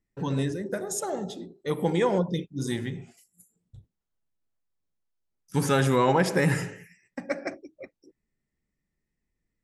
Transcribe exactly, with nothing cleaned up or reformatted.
Japonesa é interessante. Eu comi ontem, inclusive. Com São João, mas tem.